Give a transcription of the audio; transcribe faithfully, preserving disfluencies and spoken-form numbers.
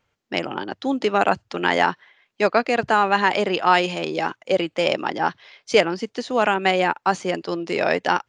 Meillä on aina tunti varattuna ja joka kerta on vähän eri aihe ja eri teema ja siellä on sitten suoraan meidän asiantuntijoita